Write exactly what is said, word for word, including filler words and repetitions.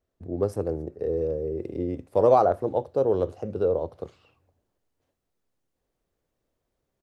ومثلا آه، يتفرجوا على افلام اكتر ولا بتحب تقرا اكتر؟